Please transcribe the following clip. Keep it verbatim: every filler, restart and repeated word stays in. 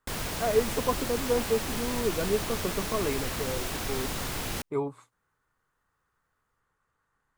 É, isso eu posso dar um pouco do, da minha situação que eu falei, né? Que é, tipo, eu